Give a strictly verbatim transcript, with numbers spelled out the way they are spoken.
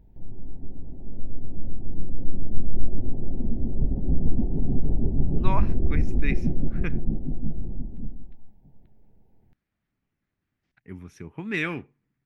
Nossa, coincidência. Eu vou ser o Romeu.